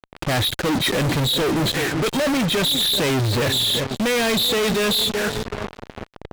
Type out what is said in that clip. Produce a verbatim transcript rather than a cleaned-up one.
past coach and consultant, but let me just say this. May I say this?